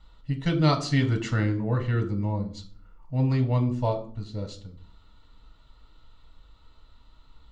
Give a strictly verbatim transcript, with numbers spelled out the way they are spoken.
He could not see the train or hear the noise. Only one thought possessed him.